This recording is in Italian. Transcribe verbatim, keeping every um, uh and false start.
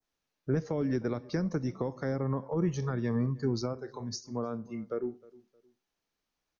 Le foglie della pianta di coca erano originariamente usate come stimolanti in Perù.